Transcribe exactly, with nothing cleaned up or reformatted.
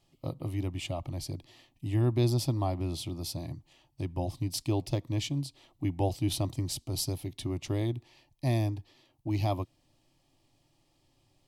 a, a V W shop, and I said, your business and my business are the same. They both need skilled technicians. We both do something specific to a trade, and we have a